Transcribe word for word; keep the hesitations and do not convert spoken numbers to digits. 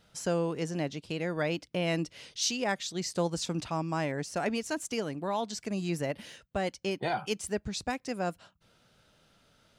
So is an educator, right? And she actually stole this from Tom Myers. So, I mean, it's not stealing. We're all just going to use it. But it yeah. it's the perspective of,